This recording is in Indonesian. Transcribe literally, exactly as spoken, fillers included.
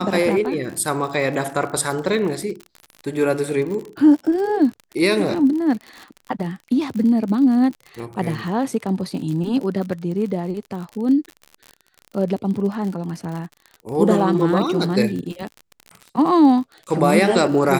kayak Berapa? ini ya, sama kayak daftar pesantren nggak sih? tujuh ratus ribu? Heeh, Iya iya nggak? bener. Ada, iya bener banget. Oke. Padahal si kampusnya ini udah berdiri dari tahun eh, delapan puluhan kalau nggak salah. Oh, Udah udah lama lama, banget cuman ya. dia, oh, cuman Kebayang dia nggak murah